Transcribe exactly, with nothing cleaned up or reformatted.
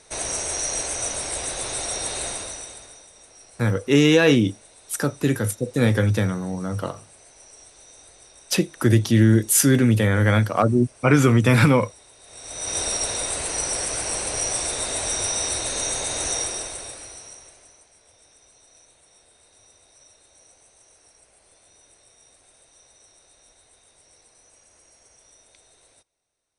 なんだろう、エーアイ 使ってるか使ってないかみたいなのをなんか、チェックできるツールみたいなのがなんかある、あるぞみたいなの、